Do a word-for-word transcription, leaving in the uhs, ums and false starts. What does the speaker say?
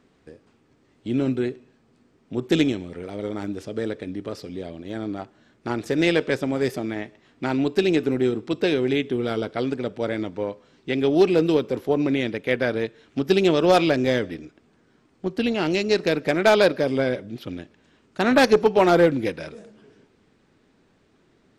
இன்னொன்று முத்துலிங்கம் அவர்கள், அவரை நான் இந்த சபையில் கண்டிப்பாக சொல்லி ஆகணும். ஏன்னா நான் சென்னையில் பேசும்போதே சொன்னேன், நான் முத்துலிங்கத்தினுடைய ஒரு புத்தக வெளியீட்டு விழாவில் கலந்துக்கிட போகிறேன்னப்போ எங்கள் ஊர்லேருந்து ஒருத்தர் ஃபோன் பண்ணி என்கிட்ட கேட்டார், முத்துலிங்கம் வருவார்லங்க அப்படின்னு. முத்துலிங்கம் அங்கெங்கே இருக்கார், கனடாவில் இருக்கார்ல அப்படின்னு சொன்னேன். கனடாவுக்கு எப்போ போனார் அப்படின்னு கேட்டார்.